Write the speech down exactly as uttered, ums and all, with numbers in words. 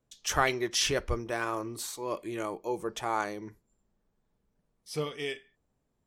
trying to chip him down, slow, you know, over time. So it